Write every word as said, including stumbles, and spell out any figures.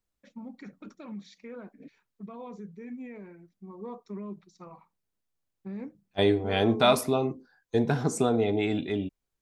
ممكن أكتر مشكلة تبوظ الدنيا في موضوع التراب بصراحة. فاهم؟ ايوه، يعني انت و- اصلا انت اصلا يعني ال ال